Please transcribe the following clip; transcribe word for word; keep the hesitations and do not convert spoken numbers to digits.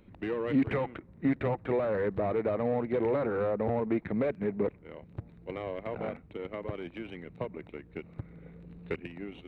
Be all right. You talk. You talk to Larry about it. I don't want to get a letter. I don't want to be committing it, but. Yeah. Well, now, how about uh, how about his using it publicly? Could could he use